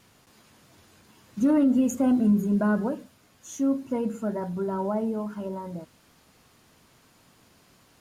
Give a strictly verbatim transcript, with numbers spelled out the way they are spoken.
During his time in Zimbabwe, Shu played for the Bulawayo Highlanders.